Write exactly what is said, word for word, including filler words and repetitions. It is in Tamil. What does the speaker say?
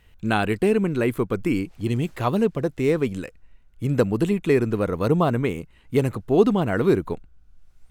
நான் ரிடையர்மென்ட் லைஃப பத்தி இனிமே கவலைப்பட தேவையில்ல, இந்த முதலீட்டுல இருந்து வர்ற வருமானமே எனக்கு போதுமான அளவு இருக்கும்.